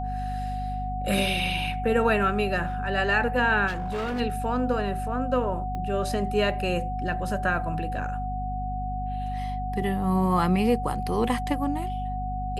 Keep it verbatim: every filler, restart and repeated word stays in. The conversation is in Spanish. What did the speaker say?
Eh, pero bueno, amiga, a la larga, yo en el fondo, en el fondo, yo sentía que la cosa estaba complicada. Pero, amiga, ¿y cuánto duraste con él?